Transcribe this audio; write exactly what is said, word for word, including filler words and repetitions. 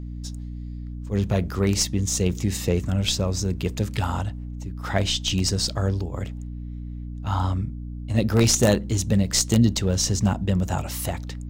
For it is by grace we've been saved through faith, not ourselves, the gift of God, through Christ Jesus our Lord. Um, and that grace that has been extended to us has not been without effect.